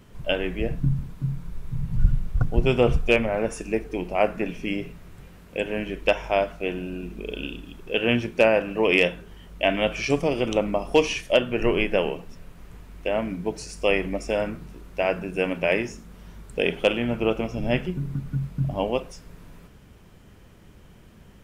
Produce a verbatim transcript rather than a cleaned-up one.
اريبيا، وتقدر تعمل عليها سيلكت وتعدل في الرينج بتاعها في ال- الرينج بتاع الرؤية. يعني انا مش هشوفها غير لما اخش في قلب الرؤية دوت. تمام. بوكس ستايل مثلا تعدل زي ما انت عايز. طيب خلينا دلوقتي مثلا هاجي اهوت